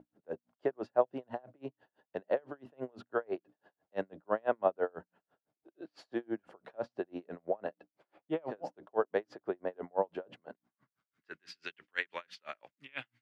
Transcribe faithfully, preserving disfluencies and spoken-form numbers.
the kid was healthy and happy, and everything was great, and the grandmother sued for custody and won it. Yeah, because well, the court basically made a moral judgment. Said this is a depraved lifestyle. Yeah,